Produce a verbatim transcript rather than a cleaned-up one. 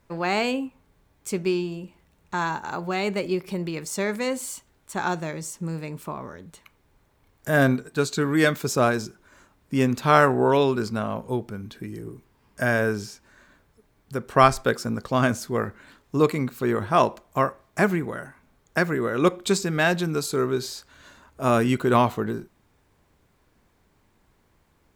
a way to be uh, a way that you can be of service to others moving forward. And just to reemphasize, the entire world is now open to you as the prospects and the clients who are looking for your help are everywhere, everywhere. Look, just imagine the service uh, you could offer to